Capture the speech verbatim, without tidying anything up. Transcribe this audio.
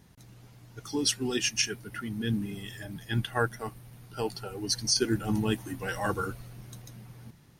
A close relationship between Minmi and Entarcopelta was considered unlikely by Arber.